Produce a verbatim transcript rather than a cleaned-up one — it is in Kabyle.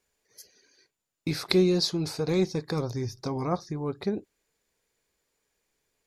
Yefka-as unefray takardit tawraɣt iwakken